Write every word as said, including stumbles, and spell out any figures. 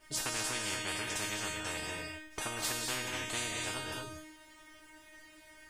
산에서 예배를 드리는데 당신들 유대인들은